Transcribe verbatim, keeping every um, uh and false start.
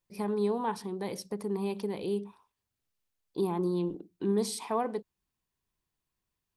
كام يوم عشان ده اثبات ان هي كده ايه، يعني مش حوار.